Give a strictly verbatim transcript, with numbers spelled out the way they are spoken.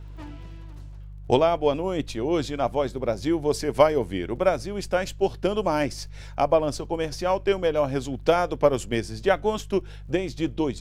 Olá, boa noite. Hoje, na Voz do Brasil, você vai ouvir: o Brasil está exportando mais. A balança comercial tem o melhor resultado para os meses de agosto desde dois mil.